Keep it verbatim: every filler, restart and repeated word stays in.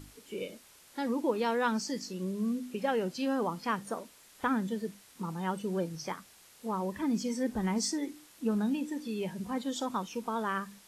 决。那如果要让事情比较有机会往下走，当然就是妈妈要去问一下，哇，我看你其实本来是有能力自己也很快就收好书包啦，